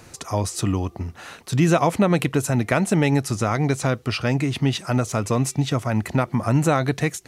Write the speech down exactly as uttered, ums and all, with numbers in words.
auszuloten. Zu dieser Aufnahme gibt es eine ganze Menge zu sagen, deshalb beschränke ich mich anders als sonst nicht auf einen knappen Ansagetext,